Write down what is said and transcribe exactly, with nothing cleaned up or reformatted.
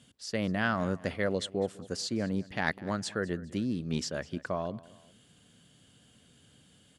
Say now that the hairless wolf of the Seoni pack once herded thee, Misa, he called.